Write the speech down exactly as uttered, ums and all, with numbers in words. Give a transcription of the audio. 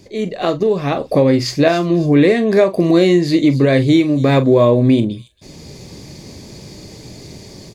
Eid Adhuha kwa Waislamu hulenga kumwenzi Ibrahimu, babu wa waumini.